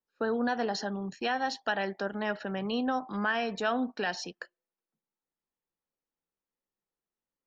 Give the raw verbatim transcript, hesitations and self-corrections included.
Fue una de las anunciadas para el torneo femenino Mae Young Classic.